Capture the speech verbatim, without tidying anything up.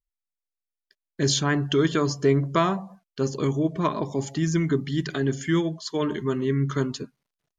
Es scheint durchaus denkbar, dass Europa auch auf diesem Gebiet eine Führungsrolle übernehmen könnte.